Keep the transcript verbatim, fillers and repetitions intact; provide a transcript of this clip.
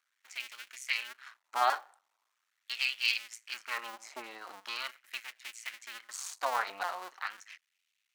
tend to look the same, but E A Games is going to give FIFA twenty seventeen a story mode, and